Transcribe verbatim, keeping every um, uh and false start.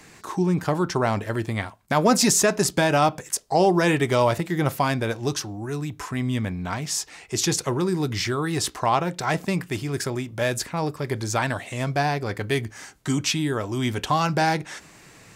cooling cover to round everything out. Now, once you set this bed up, it's all ready to go. I think you're gonna find that it looks really premium and nice. It's just a really luxurious product. I think the Helix Elite beds kind of look like a designer handbag, like a big Gucci or a Louis Vuitton bag.